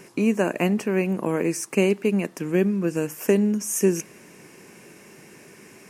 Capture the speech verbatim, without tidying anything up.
either entering or escaping at the rim with a thin sizzle.